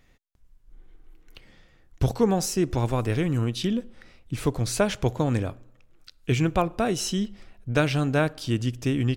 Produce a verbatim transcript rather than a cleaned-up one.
Pour commencer, pour avoir des réunions utiles, il faut qu'on sache pourquoi on est là. Et je ne parle pas ici d'agenda qui est dicté uniquement